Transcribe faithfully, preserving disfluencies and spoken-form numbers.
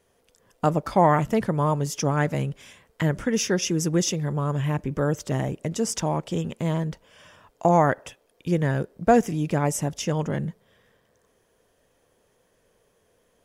of a car. I think her mom was driving, and I'm pretty sure she was wishing her mom a happy birthday and just talking. And Art, you know, both of you guys have children.